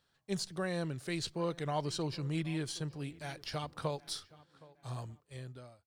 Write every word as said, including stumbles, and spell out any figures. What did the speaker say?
Instagram and Facebook and all the social media, simply at Chop Cult. Um, and uh,